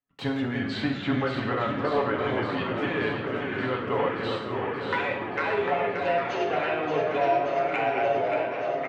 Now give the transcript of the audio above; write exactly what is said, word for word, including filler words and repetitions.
Can you see too much of it on television? If you did, your thoughts. I, I like that style of golf.